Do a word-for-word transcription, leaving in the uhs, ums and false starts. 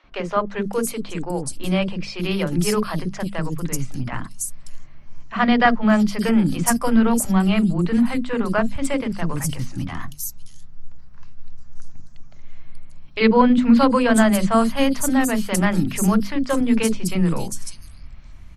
깨서 불꽃이 튀고 이내 객실이 연기로 가득 찼다고 보도했습니다. 하네다 공항 측은 이 사건으로 공항의 모든 활주로가 폐쇄됐다고 밝혔습니다. 일본 중서부 연안에서 새해 첫날 발생한 규모 칠 점 육의 지진으로